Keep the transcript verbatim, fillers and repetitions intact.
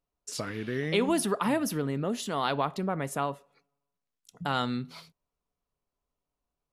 exciting. It was, I was really emotional. I walked in by myself. Um,